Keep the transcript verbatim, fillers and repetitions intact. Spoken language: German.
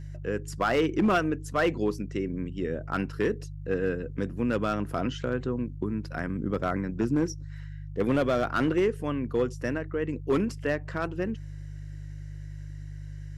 äh, zwei, immer mit zwei großen Themen hier antritt, äh, mit wunderbaren Veranstaltungen und einem überragenden Business. Der wunderbare André von Gold Standard Grading und der Card Venture.